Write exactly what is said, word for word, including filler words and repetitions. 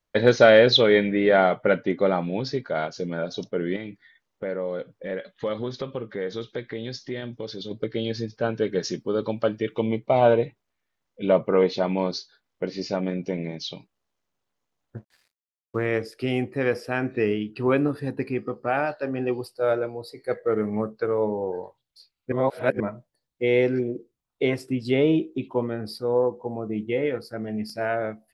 Gracias a eso, hoy en día practico la música, se me da súper bien, pero eh, fue justo porque esos pequeños tiempos, esos pequeños instantes que sí pude compartir con mi padre, lo aprovechamos precisamente en eso. Pues qué interesante y qué bueno, fíjate que mi papá también le gustaba la música, pero en otro de otra forma. Él es D J y comenzó como D J, o sea, amenizar